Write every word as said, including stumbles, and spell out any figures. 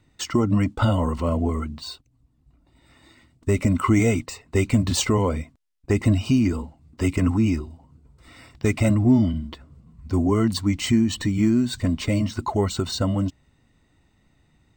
extraordinary power of our words. They can create, they can destroy, they can heal, they can heal, they can wound. The words we choose to use can change the course of someone's